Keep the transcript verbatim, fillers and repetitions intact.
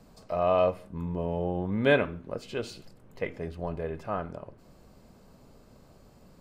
of momentum. Let's just take things one day at a time, though.